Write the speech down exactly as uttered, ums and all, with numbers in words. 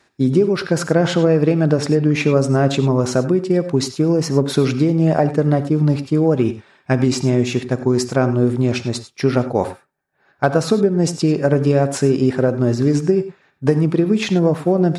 И девушка, скрашивая время до следующего значимого события, пустилась в обсуждение альтернативных теорий, объясняющих такую странную внешность чужаков. От особенностей радиации их родной звезды до непривычного фона